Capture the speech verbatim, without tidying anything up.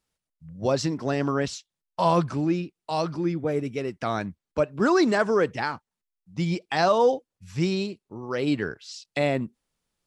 wasn't glamorous, ugly, ugly way to get it done, but really never a doubt. The L V Raiders. And